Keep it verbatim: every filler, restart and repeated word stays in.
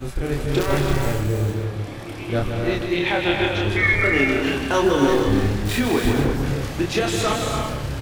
It, it has a determinate element to it. The just